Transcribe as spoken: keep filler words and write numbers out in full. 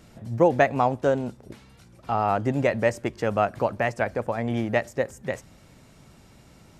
Brokeback Mountain uh, didn't get Best Picture but got Best Director for Ang Lee. That's that's that's